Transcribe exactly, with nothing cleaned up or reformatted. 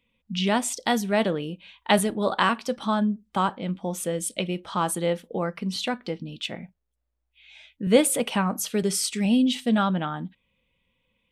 just as readily as it will act upon thought impulses of a positive or constructive nature. This accounts for the strange phenomenon